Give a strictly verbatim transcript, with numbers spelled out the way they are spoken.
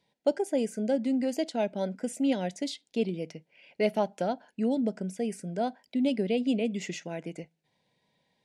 Vaka sayısında dün göze çarpan kısmi artış geriledi. Vefatta yoğun bakım sayısında düne göre yine düşüş var dedi.